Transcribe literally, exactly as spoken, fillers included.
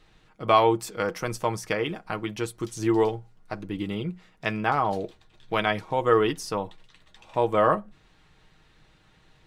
About uh, transform scale, I will just put zero at the beginning. And now when I hover it, so hover,